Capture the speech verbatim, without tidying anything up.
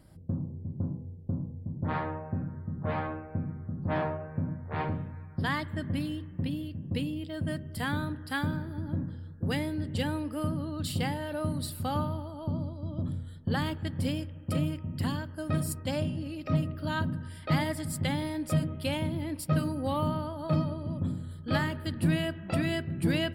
Like the beat, beat, beat of the tom-tom when the jungle shadows fall, like the tick, tick, tock of the stately clock as it stands against the wall, like the drip, drip, drip